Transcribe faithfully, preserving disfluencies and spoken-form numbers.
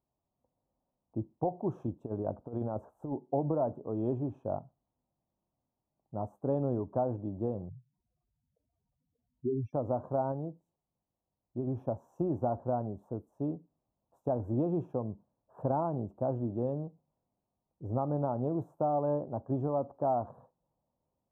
tí pokušitelia, ktorí nás chcú obrať o Ježiša, nás trénujú každý deň. Ježiša zachrániť, Ježiša si zachrániť v srdci, vzťah s Ježišom chrániť každý deň, znamená neustále na križovatkách